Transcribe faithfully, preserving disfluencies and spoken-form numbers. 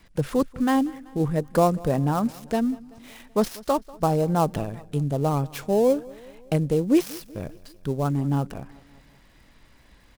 The footman, who had gone to announce them, was stopped by another in the large hall, and they whispered to one another.